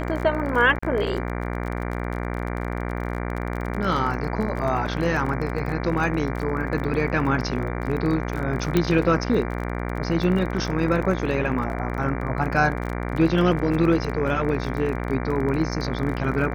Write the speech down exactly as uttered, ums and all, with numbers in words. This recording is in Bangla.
তো তেমন মাঠও নেই। না দেখো, আহ, আসলে আমাদের এখানে তো মাঠ নেই, তো অনেকটা দূরে একটা মাঠ ছিল, যেহেতু আহ, ছুটি ছিল তো আজকে, তো সেই জন্য একটু সময় বার করে চলে গেলাম। আর- আর কারণ ওখানকার দুজন আমার বন্ধু রয়েছে, তো ওরা বলছে যে তুই তো বলিস যে সবসময় খেলাধুলা